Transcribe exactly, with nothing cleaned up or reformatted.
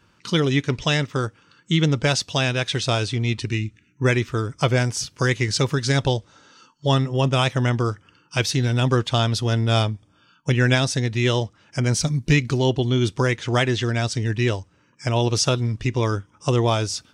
Clearly, you can plan for even the best planned exercise. You need to be ready for events breaking. So, for example, one one that I can remember, I've seen a number of times when um, when you're announcing a deal and then some big global news breaks right as you're announcing your deal. And all of a sudden, people are otherwise